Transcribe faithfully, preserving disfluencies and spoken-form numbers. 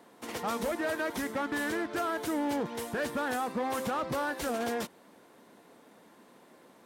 Angoja dakika mbili tatu, pesa yako utapata.